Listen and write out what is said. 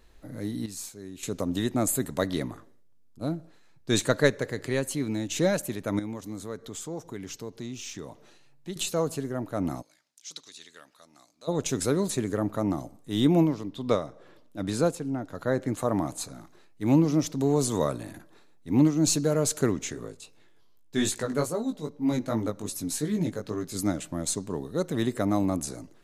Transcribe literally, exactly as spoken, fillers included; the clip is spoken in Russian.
из еще там девятнадцатого века богема. Да? То есть какая-то такая креативная часть, или там ее можно называть тусовку, или что-то еще. Ты читал телеграм-каналы. Что такое телеграм-канал? Да, вот человек завел телеграм-канал, и ему нужен туда обязательно какая-то информация. Ему нужно, чтобы его звали. Ему нужно себя раскручивать. То есть, когда зовут, вот мы там, допустим, с Ириной, которую ты знаешь, моя супруга, когда-то вели канал на Дзен.